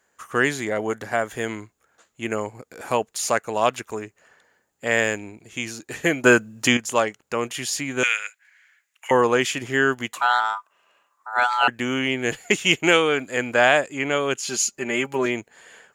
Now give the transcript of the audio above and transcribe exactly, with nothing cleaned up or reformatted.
crazy, I would have him, you know, helped psychologically. And he's and the dude's like, don't you see the correlation here between what we're doing and, you know, and, and that, you know, it's just enabling